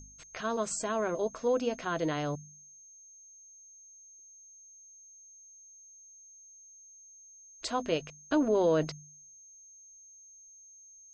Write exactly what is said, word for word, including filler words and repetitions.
Carlos Saura or Claudia Cardinale. Topic: Award.